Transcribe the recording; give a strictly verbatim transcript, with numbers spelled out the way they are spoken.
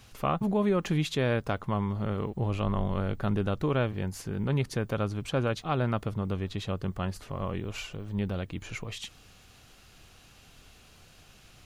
W głowie oczywiście tak mam ułożoną kandydaturę, więc no nie chcę teraz wyprzedzać, ale na pewno dowiecie się o tym Państwo już w niedalekiej przyszłości.